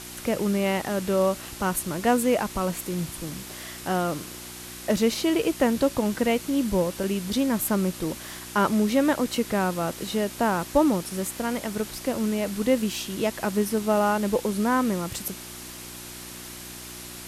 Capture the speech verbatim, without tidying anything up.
unie do pásma Gazy a Palestincům. Řešili i tento konkrétní bod lídři na summitu a můžeme očekávat, že ta pomoc ze strany Evropské unie bude vyšší, jak avizovala nebo oznámila